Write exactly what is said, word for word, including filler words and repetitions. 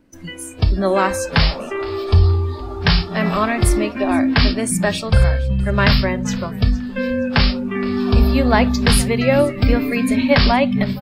piece from the last movie. I'm honored to make the art for this special card for my friend's girlfriend. If you liked this video, feel free to hit like and